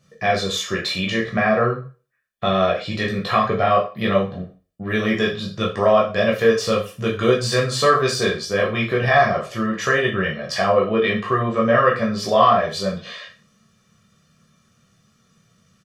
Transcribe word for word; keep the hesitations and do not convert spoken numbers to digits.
as a strategic matter. Uh, he didn't talk about, you know, really the the broad benefits of the goods and services that we could have through trade agreements, how it would improve Americans' lives. And